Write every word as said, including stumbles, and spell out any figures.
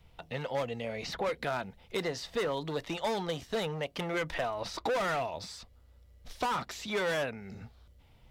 An ordinary squirt gun. It is filled with the only thing that can repel squirrels. Fox urine.